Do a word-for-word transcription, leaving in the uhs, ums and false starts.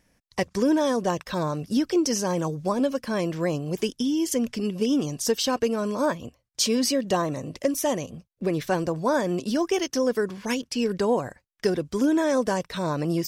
At Blue Nile dot com, you can design a one-of-a-kind ring with the ease and convenience of shopping online. Choose your diamond and setting. When you find the one, you'll get it delivered right to your door. Go to Blue Nile dot com and use